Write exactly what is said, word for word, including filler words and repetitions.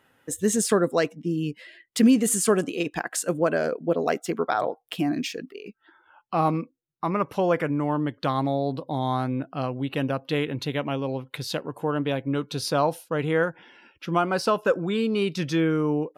This is sort of like the, to me, this is sort of the apex of what a what a lightsaber battle can and should be. Um, I'm going to pull like a Norm Macdonald on a Weekend Update and take out my little cassette recorder and be like, note to self right here, to remind myself that we need to do